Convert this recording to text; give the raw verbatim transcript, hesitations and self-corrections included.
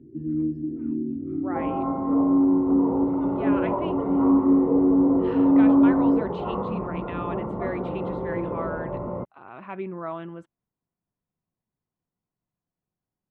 Right. Yeah, I think, gosh, my roles are changing right now, and it's very change is very hard. Uh, having Rowan was